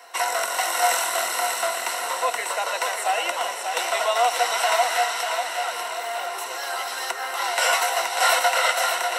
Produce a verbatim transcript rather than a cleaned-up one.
Pô, que esse cara tá querendo sair, mano? Sair, me balança, me balança.